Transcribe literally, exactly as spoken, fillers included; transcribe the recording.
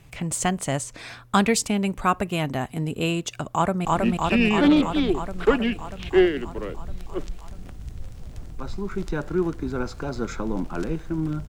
consensus, understanding propaganda in the age of automation. Послушайте отрывок из рассказа «Шалом алейхем»